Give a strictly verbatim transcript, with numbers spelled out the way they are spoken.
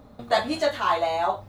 แต่พี่จะถ่ายแล้ว